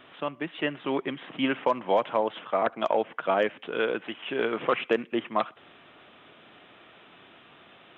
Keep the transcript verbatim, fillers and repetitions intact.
so ein bisschen so im Stil von Worthaus Fragen aufgreift, äh, sich äh, verständlich macht.